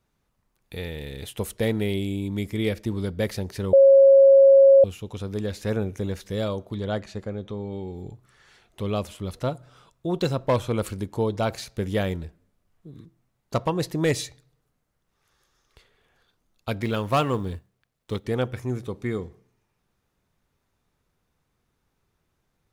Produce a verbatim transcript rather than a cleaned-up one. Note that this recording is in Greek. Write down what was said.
ε, στο φταίνε οι μικροί αυτοί που δεν παίξαν, ξέρω, ο Κωνσταντέλιας Σέρνερ τελευταία, ο Κουλιεράκης έκανε το, το λάθος όλα αυτά. Ούτε θα πάω στο ελαφρυντικό, εντάξει παιδιά είναι. Θα πάμε στη μέση. Αντιλαμβάνομαι το ότι ένα παιχνίδι το οποίο